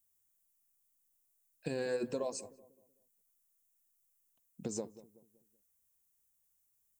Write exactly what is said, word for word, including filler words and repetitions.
آه، دراسة. بالظبط.